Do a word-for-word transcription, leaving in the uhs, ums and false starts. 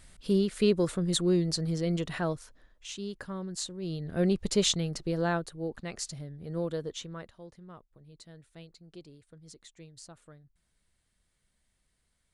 He, feeble from his wounds and his injured health, she, calm and serene, only petitioning to be allowed to walk next to him in order that she might hold him up when he turned faint and giddy from his extreme suffering.